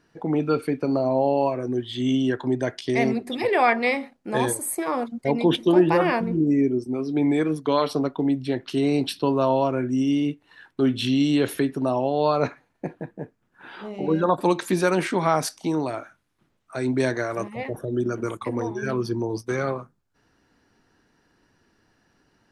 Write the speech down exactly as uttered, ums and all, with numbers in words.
comida feita na hora, no dia, comida É quente. muito melhor, né? Nossa Senhora, não É tem o nem o que costume já dos comparar, né? mineiros, né? Os mineiros gostam da comidinha quente toda hora ali, no dia, feito na hora. Hoje É. ela falou que fizeram um churrasquinho lá, aí em B H. Ela Ah, tá com a é? família dela, Deve com a ser mãe bom, dela, né? os irmãos dela.